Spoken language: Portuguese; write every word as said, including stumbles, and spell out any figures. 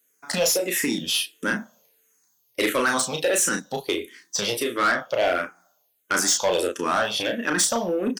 criação de filhos, né? Ele falou um negócio muito interessante, porque se a gente vai para as escolas atuais, né, elas estão muito